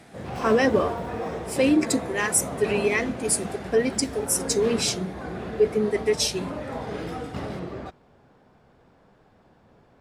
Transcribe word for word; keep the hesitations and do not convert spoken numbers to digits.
However, failed to grasp the realities of the political situation within the duchy.